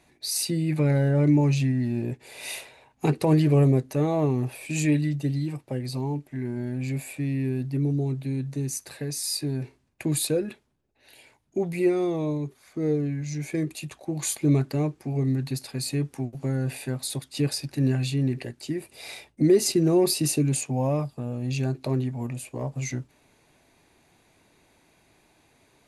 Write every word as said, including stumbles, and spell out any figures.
Si vraiment j'ai un temps libre le matin, je lis des livres par exemple, euh, je fais euh, des moments de déstress euh, tout seul, ou bien euh, euh, je fais une petite course le matin pour me déstresser, pour euh, faire sortir cette énergie négative. Mais sinon, si c'est le soir, euh, et j'ai un temps libre le soir, je